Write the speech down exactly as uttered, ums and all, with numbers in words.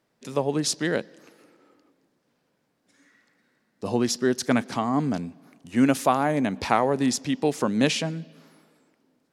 to the Holy Spirit. The Holy Spirit's going to come and unify and empower these people for mission.